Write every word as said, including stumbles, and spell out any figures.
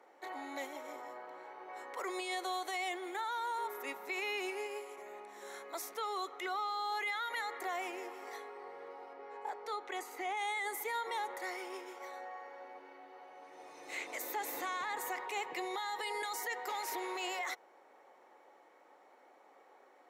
Por miedo de no vivir, mas tu gloria me atrae, a tu presencia me atrae. Esa zarza que quemaba y no se consumía,